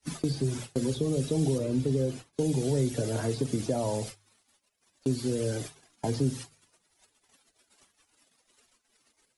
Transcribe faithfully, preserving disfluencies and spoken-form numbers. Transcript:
就是怎么说呢？中国人这个中国胃可能还是比较，就是还是